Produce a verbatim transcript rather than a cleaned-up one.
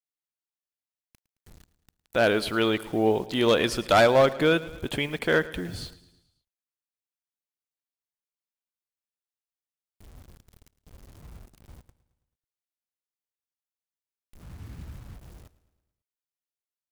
That is really cool. Do you, is the dialogue good between the characters?